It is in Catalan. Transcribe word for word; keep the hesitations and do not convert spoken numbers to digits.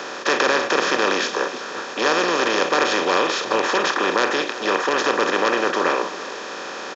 té caràcter finalista i ha de nodrir a parts iguals el fons climàtic i el fons de patrimoni natural.